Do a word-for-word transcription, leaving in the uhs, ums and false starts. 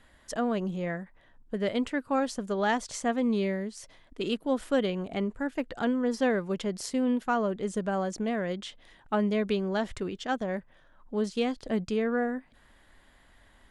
owing here, for the intercourse of the last seven years, the equal footing and perfect unreserve which had soon followed Isabella's marriage, on their being left to each other, was yet a dearer